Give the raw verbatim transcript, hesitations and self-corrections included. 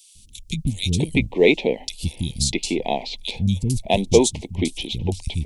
Wouldn't it be greater? Dickie asked, and both the creatures looked